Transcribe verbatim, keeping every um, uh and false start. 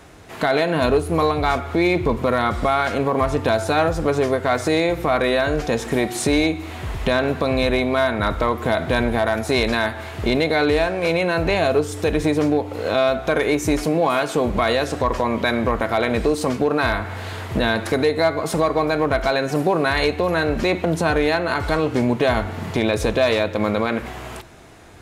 Kalian harus melengkapi beberapa informasi dasar, spesifikasi, varian, deskripsi, dan pengiriman atau ga, dan garansi. Nah, ini kalian ini nanti harus terisi, sempu, uh, terisi semua supaya skor konten produk kalian itu sempurna. Nah, ketika skor konten produk kalian sempurna, itu nanti pencarian akan lebih mudah di Lazada ya teman-teman.